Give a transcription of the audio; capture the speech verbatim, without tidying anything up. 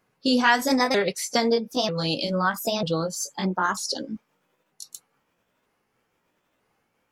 He has another extended family in Los Angeles and Boston.